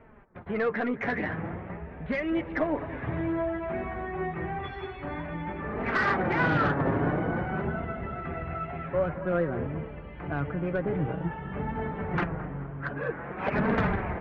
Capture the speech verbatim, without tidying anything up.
日の神神楽全日候補遅いわね。あくびが出るわ。